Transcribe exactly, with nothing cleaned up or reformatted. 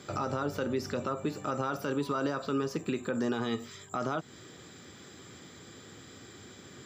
आधार service का, तो आपको इस आधार सर्विस वाले ऑप्शन में से क्लिक कर देना है। आधार